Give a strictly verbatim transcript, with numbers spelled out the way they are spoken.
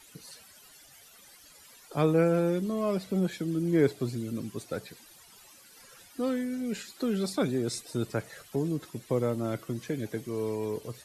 Ale, no, ale z pewnością nie jest pozytywną postacią. No i już to już w zasadzie jest tak powolutku pora na kończenie tego odcinka.